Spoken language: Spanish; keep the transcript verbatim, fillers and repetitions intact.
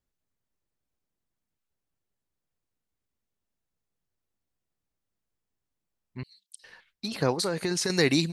Mm. Hija, vos sabés que el senderismo